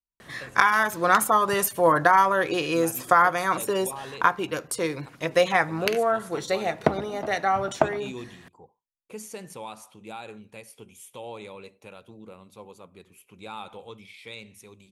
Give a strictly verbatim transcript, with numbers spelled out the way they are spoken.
I, when I saw this for a dollar, it is five ounces. I picked up two. If they have more, which they have plenty at that Dollar Tree. Che senso ha studiare un testo di storia o letteratura, non so cosa abbia tu studiato, o di scienze o di